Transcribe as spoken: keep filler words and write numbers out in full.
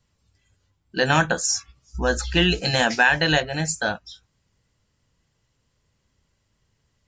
Leonnatus was killed in a battle against the